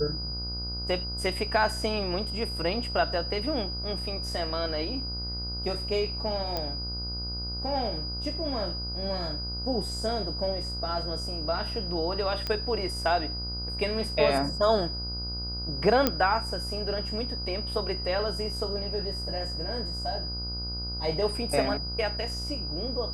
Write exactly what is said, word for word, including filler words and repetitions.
Você ficar assim, muito de frente pra tela. Teve um, um fim de semana aí que eu fiquei com. com tipo uma. uma pulsando com um espasmo assim embaixo do olho. Eu acho que foi por isso, sabe? Eu fiquei numa exposição é. grandaça assim durante muito tempo sobre telas e sobre o nível de estresse grande, sabe? Aí deu fim de semana, é. fiquei até segunda ou